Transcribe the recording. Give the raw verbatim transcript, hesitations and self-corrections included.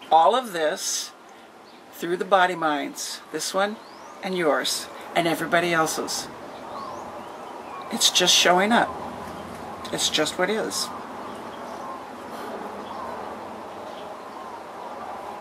all of this through the body minds, this one and yours and everybody else's. It's just showing up. It's just what is.